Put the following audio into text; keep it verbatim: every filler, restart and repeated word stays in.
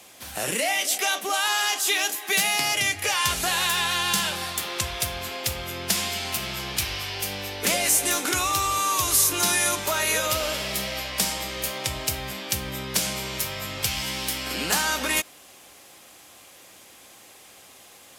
Речка плачет в перекатах, песню грустную поет. На бре...